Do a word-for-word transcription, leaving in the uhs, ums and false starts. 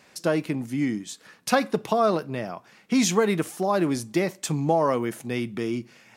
mistaken views. Take the pilot now. He's ready to fly to his death tomorrow if need be,